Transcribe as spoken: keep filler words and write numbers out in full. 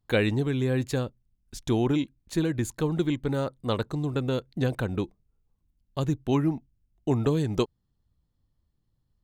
കഴിഞ്ഞ വെള്ളിയാഴ്ച സ്റ്റോറിൽ ചില ഡിസ്കൗണ്ട് വിൽപ്പന നടക്കുന്നുണ്ടെന്ന് ഞാൻ കണ്ടു. അത് ഇപ്പോഴും ഉണ്ടോ എന്തോ!